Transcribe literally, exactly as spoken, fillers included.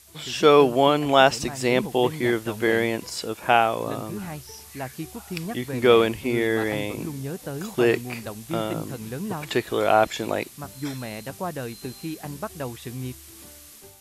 show one last example here of the variants of how um, you can go in here and click um, a particular option like